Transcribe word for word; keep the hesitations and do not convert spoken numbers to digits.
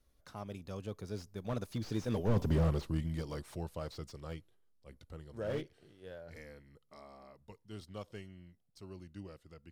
comedy dojo because it's the, one of the few cities in the world, to be honest, where you can get like four or five sets a night, like depending on the right. Night. Yeah. And uh, but there's nothing to really do after that